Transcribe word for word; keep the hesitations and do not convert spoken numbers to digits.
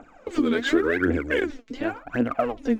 for the next Red Raider hit, man. Yeah, I don't, I don't think